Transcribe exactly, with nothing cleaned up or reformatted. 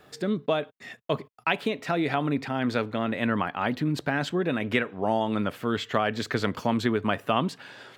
system, but okay, I can't tell you how many times I've gone to enter my iTunes password and I get it wrong on the first try just because I'm clumsy with my thumbs.